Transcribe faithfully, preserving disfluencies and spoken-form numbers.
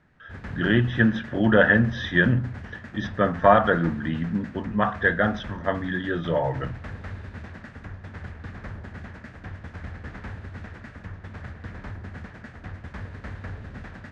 Gretchens Bruder Hänschen ist beim Vater geblieben und macht der ganzen Familie Sorgen.